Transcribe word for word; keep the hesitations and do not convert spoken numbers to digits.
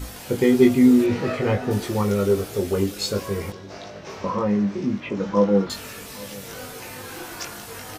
But they, they do connect into one another with the weights that they have behind each of the bubbles.